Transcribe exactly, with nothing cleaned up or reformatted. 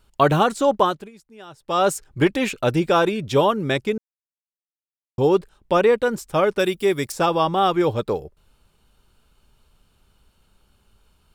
અઢારસો પાંત્રીસની આસપાસ બ્રિટિશ અધિકારી જ્હોન મેકિનન ધોધ પર્યટન સ્થળ તરીકે વિકસાવવામાં આવ્યો હતો.